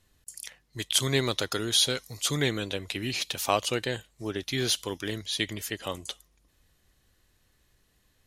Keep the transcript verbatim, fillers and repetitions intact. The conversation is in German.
Mit zunehmender Größe und zunehmendem Gewicht der Fahrzeuge wurde dieses Problem signifikant.